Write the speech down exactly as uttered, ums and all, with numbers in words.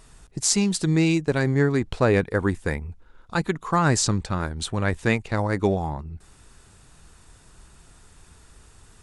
It seems to me that I merely play at everything. I could cry sometimes when I think how I go on.